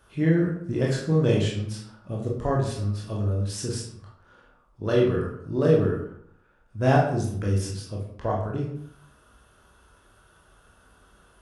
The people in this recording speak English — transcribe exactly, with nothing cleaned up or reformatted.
Hear the exclamations of the partisans of another system. Labor, labor, that is the basis of property.